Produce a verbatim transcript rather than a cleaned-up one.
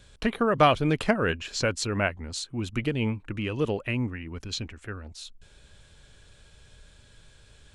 "Take her about in the carriage," said Sir Magnus, who was beginning to be a little angry with this interference.